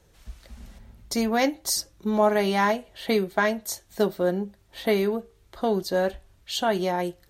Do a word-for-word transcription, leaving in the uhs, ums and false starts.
Duwynt, moreau, rhywfaint, ddwfn, rhyw, powdr, sioeau.